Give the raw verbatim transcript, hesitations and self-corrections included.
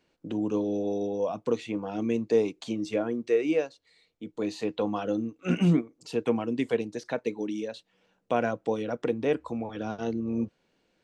duró aproximadamente de quince a veinte días y pues se tomaron, se tomaron diferentes categorías para poder aprender, como eran